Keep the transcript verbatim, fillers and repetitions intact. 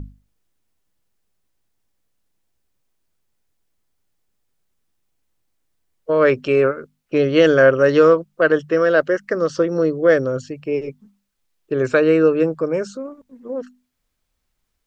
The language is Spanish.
Uy, qué, qué bien, la verdad. Yo para el tema de la pesca no soy muy bueno, así que que les haya ido bien con eso. Uf,